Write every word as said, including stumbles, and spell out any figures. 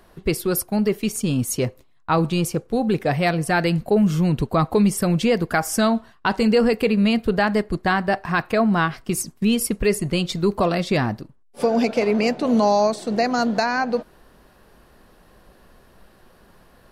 de pessoas com deficiência. A audiência pública, realizada em conjunto com a Comissão de Educação, atendeu o requerimento da deputada Raquel Marques, vice-presidente do colegiado. Foi um requerimento nosso, demandado